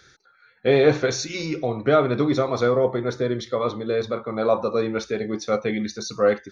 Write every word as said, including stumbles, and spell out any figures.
E F S I on peamine tugisammas Euroopa investeerimiskavas, mille eesmärk on elavdada investeeringuid strateegilistesse projekti